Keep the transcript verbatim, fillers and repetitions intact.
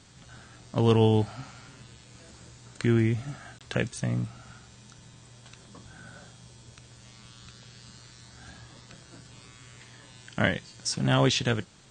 a little gooey type thing. Alright, so now we should have a